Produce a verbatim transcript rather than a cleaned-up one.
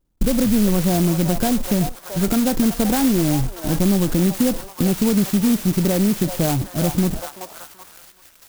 Добрый день, уважаемые забайкальцы. В законодательном собрании, это новый комитет, на сегодняшний день, с сентября месяца, рассмотр...